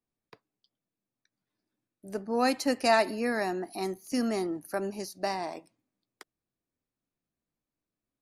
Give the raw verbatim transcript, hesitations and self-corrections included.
The boy took out Urim and Thummim from his bag.